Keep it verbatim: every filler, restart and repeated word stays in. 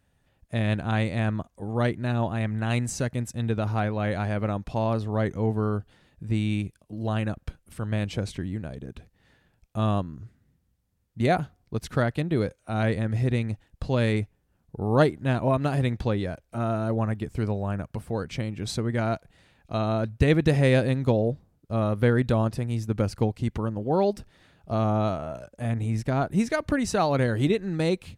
And I am, right now, I am nine seconds into the highlight. I have it on pause right over the lineup for Manchester United. Um, yeah, let's crack into it. I am hitting play right now. Well, I'm not hitting play yet. Uh, I want to get through the lineup before it changes. So we got uh, David De Gea in goal. Uh, very daunting. He's the best goalkeeper in the world. Uh, and he's got he's got pretty solid hair. He didn't make